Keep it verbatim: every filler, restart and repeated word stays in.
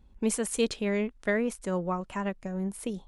Missa sit here very still while Kadok go and see.